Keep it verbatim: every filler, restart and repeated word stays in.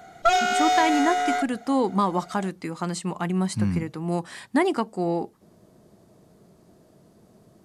状態になってくると、まあ、分かるっていう話もありましたけれども、うん、何かこう